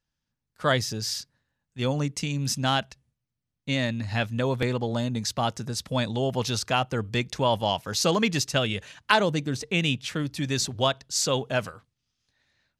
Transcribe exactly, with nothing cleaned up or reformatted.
crisis. The only teams not in have no available landing spots at this point. Louisville just got their Big twelve offer. So let me just tell you, I don't think there's any truth to this whatsoever.